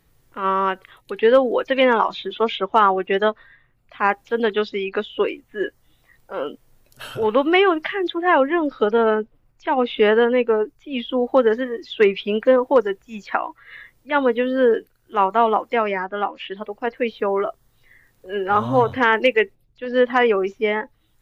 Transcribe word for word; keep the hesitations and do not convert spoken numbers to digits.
啊，我觉得我这边的老师，说实话，我觉得他真的就是一个水字，嗯，我都没有看出他有任何的教学的那个技术或者是水平跟或者技巧，要么就是老到老掉牙的老师，他都快退休了，嗯，然后哦，他那个就是他有一些。